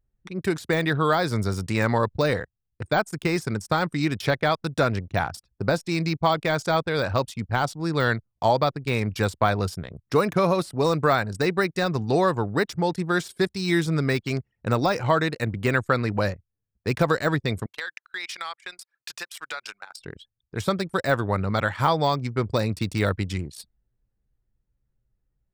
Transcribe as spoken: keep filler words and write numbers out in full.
looking to expand your horizons as a D M or a player? If that's the case, then it's time for you to check out the Dungeon Cast, the best D and D podcast out there that helps you passively learn all about the game just by listening. Join co-hosts Will and Brian as they break down the lore of a rich multiverse fifty years in the making in a lighthearted and beginner-friendly way. They cover everything from character creation options to tips for dungeon masters. There's something for everyone, no matter how long you've been playing T T R P Gs.